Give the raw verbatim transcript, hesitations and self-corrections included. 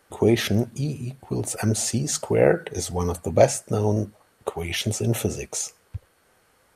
The equation E equals mc squared is one of the best known equations in physics.